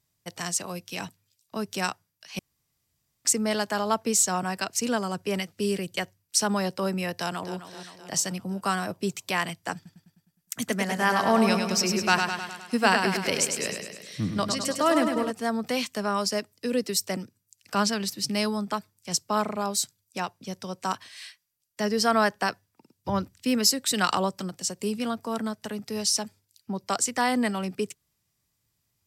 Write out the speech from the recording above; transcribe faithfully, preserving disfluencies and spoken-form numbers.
Jätään se oikea, oikea hetki. Meillä täällä Lapissa on aika sillä lailla pienet piirit ja samoja toimijoita on ollut tässä niin kuin mukana jo pitkään, että, että meillä täällä on jo tosi hyvä, hyvä yhteistyö. No sitten se toinen puoli tätä mun tehtävä on se yritysten kansainvälistysneuvonta ja sparraus. Ja, ja tuota, täytyy sanoa, että olen viime syksynä aloittanut tässä Team Finland -koordinaattorin työssä, mutta sitä ennen olin pitkä